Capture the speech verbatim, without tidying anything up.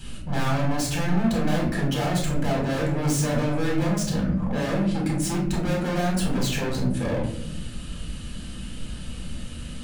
Now, in this tournament, a knight could joust with that lord who was set over against him, or he could seek to break a lance with his chosen foe.